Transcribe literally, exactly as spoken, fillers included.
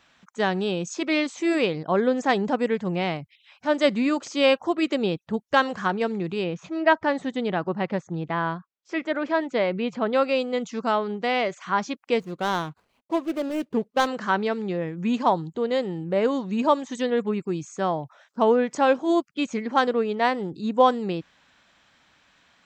국장이 십일 수요일 언론사 인터뷰를 통해 현재 뉴욕시의 코비드 및 독감 감염률이 심각한 수준이라고 밝혔습니다. 실제로 현재 미 전역에 있는 주 가운데 사십 개 주가 코비드 및 독감 감염률 위험 또는 매우 위험 수준을 보이고 있어 겨울철 호흡기 질환으로 인한 입원 및